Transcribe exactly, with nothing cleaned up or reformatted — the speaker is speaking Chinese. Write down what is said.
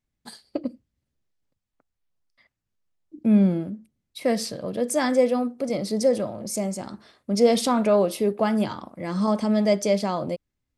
嗯，确实，我觉得自然界中不仅是这种现象。我记得上周我去观鸟，然后他们在介绍那。